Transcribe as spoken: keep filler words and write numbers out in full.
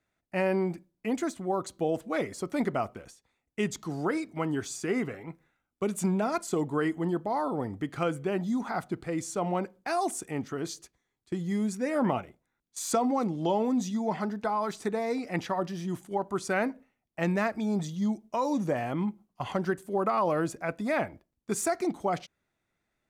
And interest works both ways. So think about this. It's great when you're saving, but it's not so great when you're borrowing because then you have to pay someone else interest to use their money. Someone loans you one hundred dollars today and charges you four percent, and that means you owe them one hundred four dollars at the end. The second question